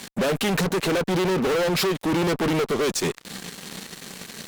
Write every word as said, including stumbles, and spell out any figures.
Banking খাতে খেলাপি ঋণের বড় অংশই কুঋণে পরিণত হয়েছে।